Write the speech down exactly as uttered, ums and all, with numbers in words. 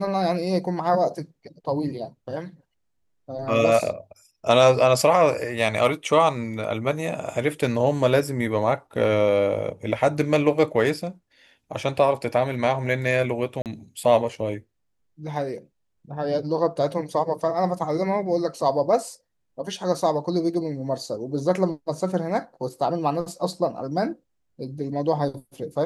انا يعني ايه يكون معايا وقت طويل يعني، فاهم؟ آه بس. آه، انا انا صراحه يعني قريت شويه عن المانيا، عرفت ان هم لازم يبقى معاك آه، الى حد ما اللغه كويسه عشان تعرف تتعامل معاهم، لان هي لغتهم صعبه شويه. دي حقيقة. دي حقيقة، اللغة بتاعتهم صعبة فعلا، انا بتعلمها وبقول لك صعبة، بس مفيش حاجة صعبة، كله بيجي من الممارسة، وبالذات لما تسافر هناك وتتعامل مع ناس اصلا المان، الموضوع هيفرق،